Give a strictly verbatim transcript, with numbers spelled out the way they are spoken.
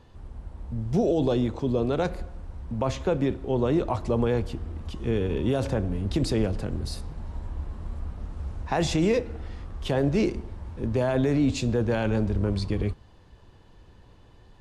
bu olayı kullanarak başka bir olayı aklamaya e, yeltenmeyin. Kimse yeltenmesin. Her şeyi kendi değerleri içinde değerlendirmemiz gerek.